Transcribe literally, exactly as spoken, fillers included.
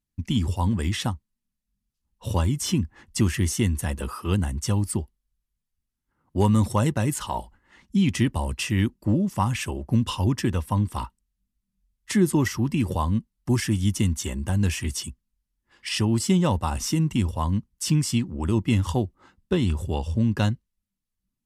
地黄为上。怀庆就是现在的河南焦作。我们怀白草一直保持古法手工炮制的方法。制作熟地黄不是一件简单的事情，首先要把鲜地黄清洗五六遍后焙火烘干。